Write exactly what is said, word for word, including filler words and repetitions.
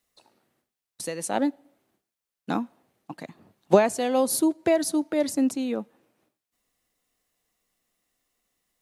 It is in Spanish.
¿Ustedes saben? ¿No? Ok. Voy a hacerlo súper, súper sencillo.